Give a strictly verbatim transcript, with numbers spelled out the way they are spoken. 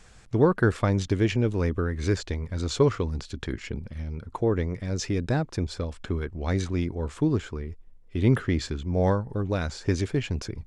The worker finds division of labor existing as a social institution, and according as he adapts himself to it wisely or foolishly, it increases more or less his efficiency.